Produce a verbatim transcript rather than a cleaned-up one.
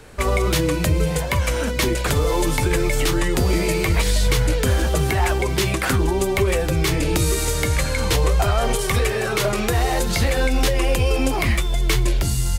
Be closed in three weeks. That would be cool with me. Well, I'm still imagining